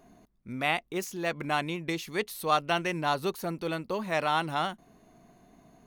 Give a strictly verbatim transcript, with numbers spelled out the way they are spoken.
ਮੈਂ ਇਸ ਲੇਬਨਾਨੀ ਡਿਸ਼ ਵਿੱਚ ਸੁਆਦਾਂ ਦੇ ਨਾਜ਼ੁਕ ਸੰਤੁਲਨ ਤੋਂ ਹੈਰਾਨ ਹਾਂ।